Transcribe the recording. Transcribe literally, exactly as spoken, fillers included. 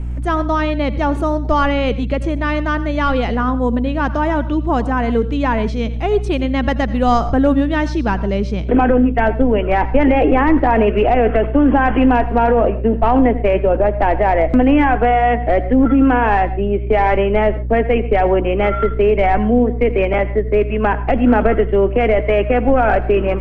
အကြောင်းသွားရင်းနဲ့ပျောက်ဆုံးသွားတဲ့ဒီကချင်တိုင်းသားနှစ်ယောက်ရဲ့အလောင်းကိုမနေ့ကတွားရောက်တူးဖော်ကြတယ်လို့သိရတယ်ရှင်အဲ့ဒီအခြေအနေနဲ့ပတ်သက်ပြီးတော့ဘယ်လိုမျိုးများရှိပါသလဲရှင်ကျမတို့မိသားစုဝင်တွေကပြန်လဲရမ်းကြနေပြီအဲ့တော့စွန်းစားပြီးမှကျမတို့လူပေါင်း၂၀ကျော်တော့ရှာကြတယ်မနေ့ကပဲတူးပြီးမှဒီဆရာတွေနဲ့ခွဲစိတ်ဆရာဝန်တွေနဲ့စစ်သေးတယ်အမှုစစ်တွေနဲ့စစ်သေးပြီးမှအဲ့ဒီမှာပဲတူခဲ့တယ်တဲခဲ့ဖို့အခြေအနေ